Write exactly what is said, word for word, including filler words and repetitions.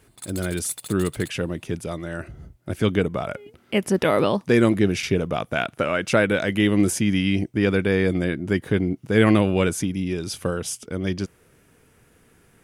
And then I just threw a picture of my kids on there. I feel good about it. It's adorable. They don't give a shit about that, though. I tried to, I gave them the C D the other day, and they, they couldn't, they don't know what a C D is first. And they just,